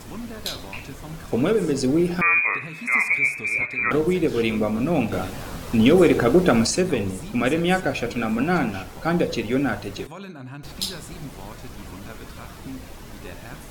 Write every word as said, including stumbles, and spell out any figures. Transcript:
omwebembezi w'iha Rowire Buringwa Munonga niyo Yoweri Kaguta Museveni kumara emyaka ashatu na munana kandi akiriyo naategeka.